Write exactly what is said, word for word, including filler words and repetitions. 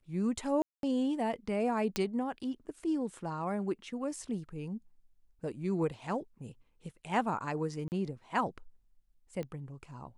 You told me that day I did not eat the field flower in which you were sleeping, that you would help me if ever I was in need of help," said Brindle Cow.